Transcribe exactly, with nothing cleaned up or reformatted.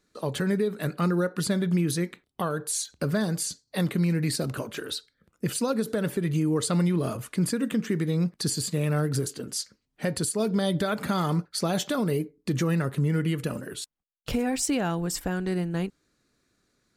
alternative and underrepresented music, arts, events, and community subcultures. If Slug has benefited you or someone you love, consider contributing to sustain our existence. Head to slugmag.com slash donate to join our community of donors. K R C L was founded in nineteen